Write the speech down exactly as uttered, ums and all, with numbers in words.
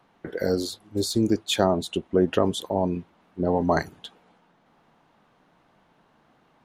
as missing the chance to play drums on "Nevermind".